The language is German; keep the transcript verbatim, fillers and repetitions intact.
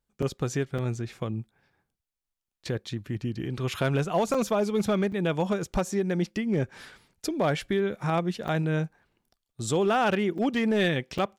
Das passiert, wenn man sich von ChatGPT die Intro schreiben lässt. Ausnahmsweise übrigens mal mitten in der Woche. Es passieren nämlich Dinge. Zum Beispiel habe ich eine Solari Udine Club